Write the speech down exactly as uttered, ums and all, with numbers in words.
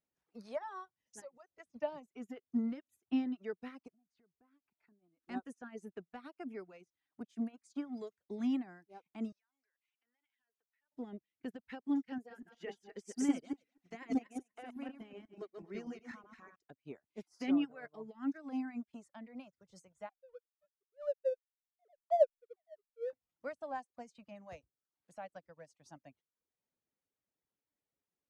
Yeah. Nice. So what this does is it nips in your back. It makes your back come in. It yep. emphasizes the back of your waist, which makes you look leaner yep. and younger. And then it has the peplum, because the peplum comes out just a smidge. That makes everything look really compact up here. It's then so you wear adorable. a longer layering piece underneath, which is exactly what. Where's the last place you gain weight, besides like a wrist or something?